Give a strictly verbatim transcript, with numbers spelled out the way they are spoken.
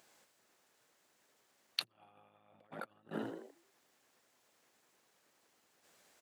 Ah, bacana.